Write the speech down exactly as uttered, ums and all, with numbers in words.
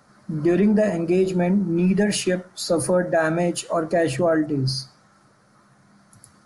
During the engagement, neither ship suffered damage or casualties.